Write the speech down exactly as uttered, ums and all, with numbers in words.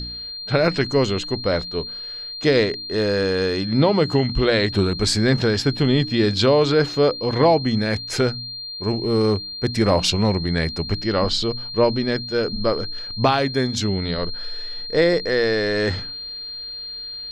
Tra le altre cose ho scoperto che eh, il nome completo del presidente degli Stati Uniti è Joseph Robinette uh, Pettirosso, non Rubinetto, Pettirosso, Robinette Biden Junior E eh,